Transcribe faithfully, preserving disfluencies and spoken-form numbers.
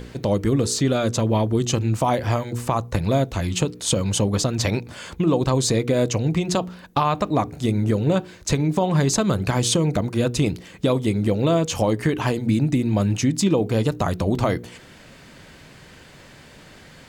代表律師咧就話會盡快向法庭咧提出上訴嘅申請。咁路透社嘅總編輯阿德勒形容咧情況係新聞界傷感嘅一天，又形容咧裁決係緬甸民主之路嘅一大倒退。